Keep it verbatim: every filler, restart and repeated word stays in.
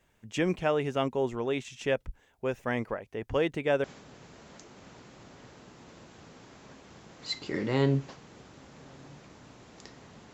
Jim Kelly, his uncle's relationship with Frank Reich. They played together. Secured in.